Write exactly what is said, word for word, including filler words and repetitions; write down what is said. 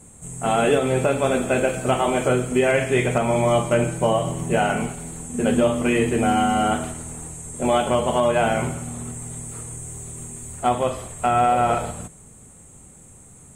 Uh, yun, minsan po nagtitest track kami sa B R C kasama mga friends po. Yan. Sina Joffrey, sina yung mga tropa ko. Yan. Tapos, ah... Uh,